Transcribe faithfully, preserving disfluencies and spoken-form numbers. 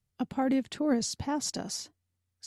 A party of tourists passed us.